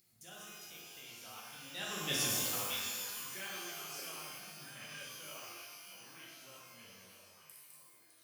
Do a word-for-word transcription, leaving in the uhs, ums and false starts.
Doesn't take days off. He never misses a time.